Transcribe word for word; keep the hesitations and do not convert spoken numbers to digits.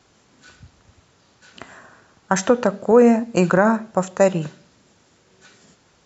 а что такое игра повтори